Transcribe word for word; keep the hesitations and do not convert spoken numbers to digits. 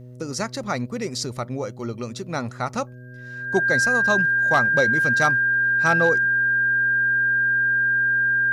tự giác chấp hành quyết định xử phạt nguội của lực lượng chức năng khá thấp. Cục Cảnh sát Giao thông khoảng bảy mươi phần trăm. Hà Nội